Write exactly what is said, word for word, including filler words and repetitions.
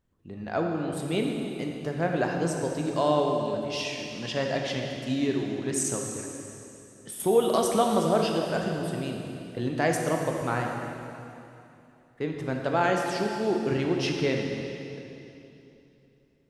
لان اول موسمين انت فاهم الاحداث بطيئه ومفيش مشاهد اكشن كتير ولسه وبتاع. السول اصلا ما ظهرش غير في اخر موسمين اللي انت عايز تربط معاه، فهمت؟ فانت بقى عايز تشوفه الريوتش كامل.